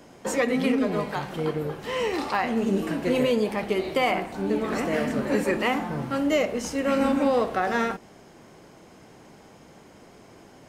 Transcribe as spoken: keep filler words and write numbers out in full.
私ができるかどうか。はい。耳にかけて。ですよね。ほんで後ろの方から。